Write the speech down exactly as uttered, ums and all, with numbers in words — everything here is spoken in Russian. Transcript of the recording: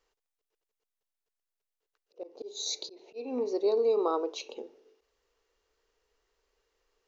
эротический фильм зрелые мамочки